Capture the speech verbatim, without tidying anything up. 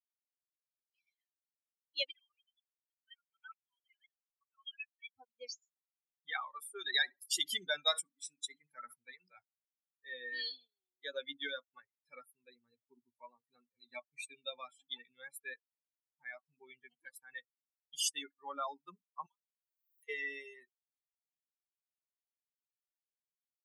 Ya bir de yapabilirsin. Ya orası öyle. Yani çekim, ben daha çok işin çekim tarafındayım da. Ee, hmm. Ya da video yapma tarafındayım. Hani kurgu falan filan. Yani yapmışlığım da var. Yine üniversite hayatım boyunca birkaç tane işte rol aldım ama ee,